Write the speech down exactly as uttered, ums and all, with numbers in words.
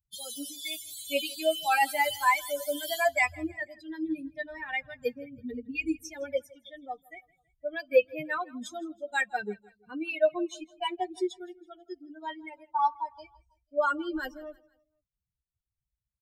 পদ্ধতিতে পেডিকিউর করা যায় পায়। তো তোমরা যারা দেখোনি তাদের জন্য আমি লিঙ্কটা নয় আরেকবার দেখে মানে দিয়ে দিচ্ছি আমার ডেসক্রিপশন বক্সে, তোমরা দেখে নাও, ভীষণ উপকার পাবে। আমি এরকম শীতকালটা বিশেষ করে কি বলতো ধুলোবালি লাগে, পা ফাটে, তো আমি মাঝে